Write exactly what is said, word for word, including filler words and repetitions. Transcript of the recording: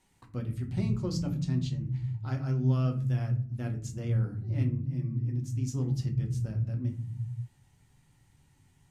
But if you're paying close enough attention, I, I love that that it's there, and, and, and it's these little tidbits that, that make